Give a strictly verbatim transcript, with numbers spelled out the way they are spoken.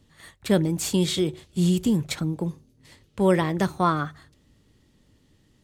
这门亲事一定成功，不然的话，